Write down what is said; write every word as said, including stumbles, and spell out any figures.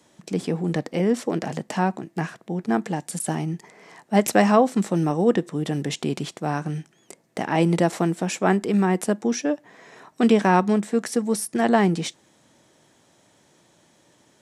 hundertelf und alle Tag- und Nachtboten am Platze seien, weil zwei Haufen von Marodebrüdern bestätigt waren. Der eine davon verschwand im Maizerbusche, und die Raben und Füchse wussten allein die